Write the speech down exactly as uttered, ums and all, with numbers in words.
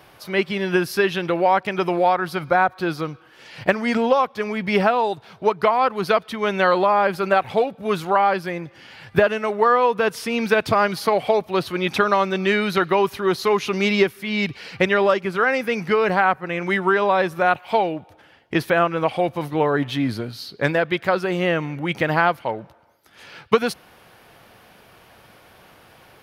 making a decision to walk into the waters of baptism. And we looked and we beheld what God was up to in their lives, and that hope was rising, that in a world that seems at times so hopeless, when you turn on the news or go through a social media feed and you're like, is there anything good happening? We realize that hope is found in the hope of glory, Jesus, and that because of Him we can have hope. But this